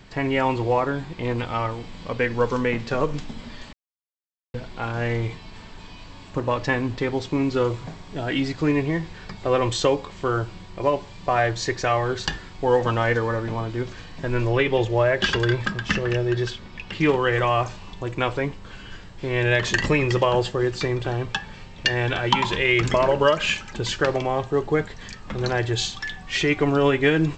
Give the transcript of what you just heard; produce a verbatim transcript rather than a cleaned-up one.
ten gallons of water in a, a big Rubbermaid tub. I put about ten tablespoons of uh, Easy Clean in here. I let them soak for about five, six hours or overnight or whatever you want to do. And then the labels will actually, I'll show you, they just peel right off like nothing. And it actually cleans the bottles for you at the same time. And I use a bottle brush to scrub them off real quick. And then I just shake them really good.